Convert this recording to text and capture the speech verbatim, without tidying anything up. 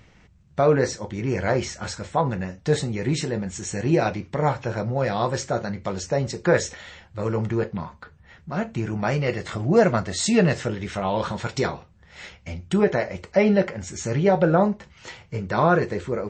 Paulus op hierdie reis as gevangene tussen Jerusalem en Caesarea, die pragtige mooi hawestad aan die Palestynse kus, wou hulle hom doodmaak. Maar die Romeine het dit gehoor, want 'n seun het vir hulle die verhaal gaan vertel. En toe het hy uiteindelik in Caesarea beland, en daar het hy voor